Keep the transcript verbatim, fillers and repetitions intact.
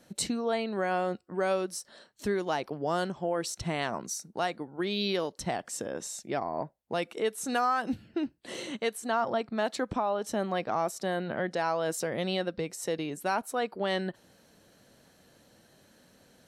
two lane ro- roads through like one horse towns, like real Texas, y'all. Like it's not, it's not like metropolitan like Austin or Dallas or any of the big cities. That's like when